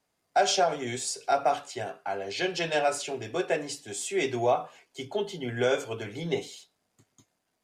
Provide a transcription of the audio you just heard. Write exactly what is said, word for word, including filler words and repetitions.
Acharius appartient à la jeune génération des botanistes suédois qui continuent l'œuvre de Linné.